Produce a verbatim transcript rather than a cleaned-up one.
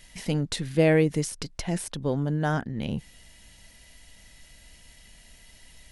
Thing to vary this detestable monotony.